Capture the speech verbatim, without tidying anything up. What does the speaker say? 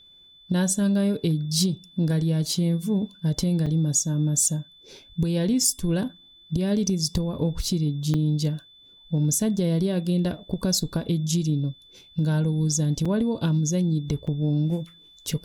n'asangayo eggi nga lya kyenvu ate nga limasaamasa. Bwe yalisitula lyali lizitowa okukira ejjinja. Omusajja yali agenda kukasuka eggi lino ng'alowooza nti waliwo amuzannyidde ku bwongo.